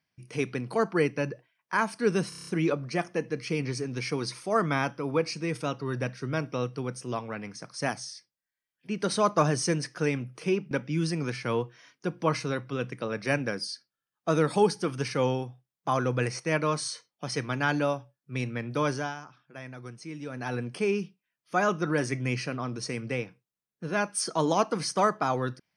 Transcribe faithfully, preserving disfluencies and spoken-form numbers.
Tape Incorporated after the three objected to changes in the show's format which they felt were detrimental to its long-running success. Tito Sotto has since claimed Tape abusing the show to push their political agendas. Other hosts of the show, Paulo Ballesteros, Jose Manalo, Maine Mendoza, Ryan Agoncillo, and Alan Kay, filed their resignation on the same day. That's a lot of star power